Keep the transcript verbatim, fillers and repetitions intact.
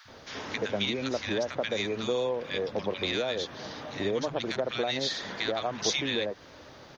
que también la ciudad está perdiendo eh, oportunidades y debemos aplicar planes que hagan posible